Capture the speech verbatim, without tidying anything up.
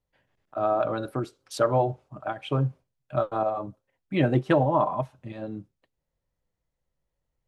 uh, or in the first several, actually, um, you know, they kill off, and